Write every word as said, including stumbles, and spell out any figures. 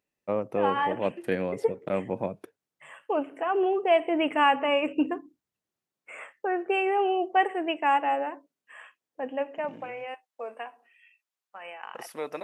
वो तो यार बहुत फेमस होता है, बहुत। उसका मुँह कैसे दिखाता है इतना, उसके एकदम ऊपर से दिखा रहा था, मतलब क्या बढ़िया शो था। ओ यार! उसमें होता है ना